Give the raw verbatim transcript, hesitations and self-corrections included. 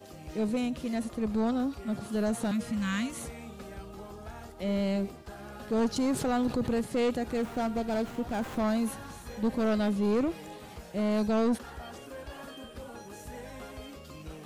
eu venho aqui nessa tribuna, nas considerações finais. É, que eu estive falando com o prefeito a questão das gratificações do coronavírus. É, igual